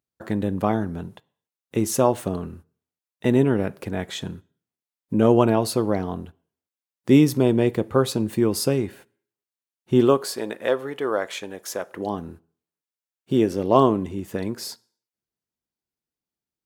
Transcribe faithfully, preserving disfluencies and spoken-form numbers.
darkened environment, a cell phone, an internet connection, no one else around. These may make a person feel safe. He looks in every direction except one. He is alone, he thinks.